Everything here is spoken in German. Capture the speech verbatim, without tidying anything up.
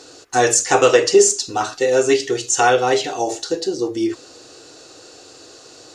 Als Kabarettist machte er sich durch zahlreiche Auftritte sowie